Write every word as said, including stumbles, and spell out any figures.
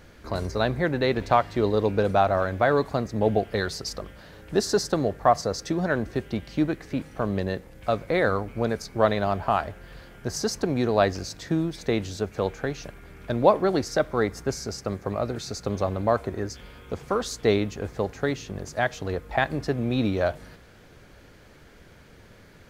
And I'm here today to talk to you a little bit about our EnviroKlenz mobile air system. This system will process two hundred fifty cubic feet per minute of air when it's running on high. The system utilizes two stages of filtration. And what really separates this system from other systems on the market is the first stage of filtration is actually a patented media